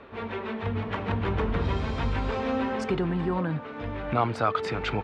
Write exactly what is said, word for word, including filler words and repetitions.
Es geht um Millionen. Namensaktie und Schmuck.